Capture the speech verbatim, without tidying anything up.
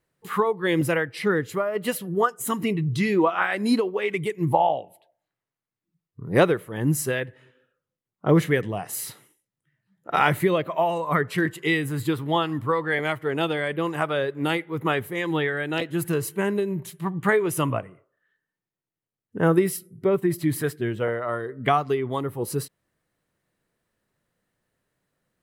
programs at our church. I just want something to do. I need a way to get involved. The other friend said, I wish we had less. I feel like all our church is is just one program after another. I don't have a night with my family or a night just to spend and to pray with somebody. Now, these both these two sisters are, are godly, wonderful sisters.